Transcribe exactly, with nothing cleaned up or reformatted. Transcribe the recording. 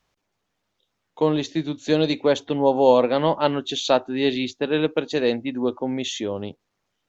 Con l'istituzione di questo nuovo organo hanno cessato di esistere le precedenti due commissioni.